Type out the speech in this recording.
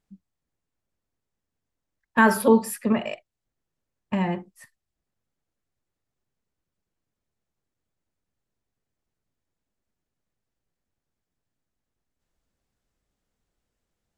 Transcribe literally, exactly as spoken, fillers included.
Ha, soğuk sıkımı, e- evet.